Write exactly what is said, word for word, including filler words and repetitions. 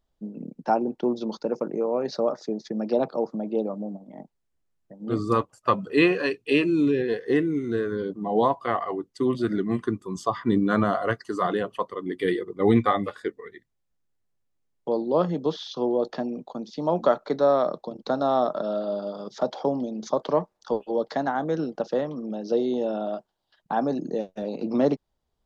نتعلم تولز مختلفه الاي اي، سواء في في مجالك او في مجالي عموما يعني. فاهمني؟ بالظبط. طب ايه ايه ال- ايه المواقع او التولز اللي ممكن تنصحني ان انا اركز عليها الفترة اللي جاية لو انت عندك خبرة ايه؟ والله بص، هو كان كنت في موقع كده كنت انا آه، فاتحه من فتره. هو كان عامل، انت فاهم، زي آه، عامل آه، اجمالي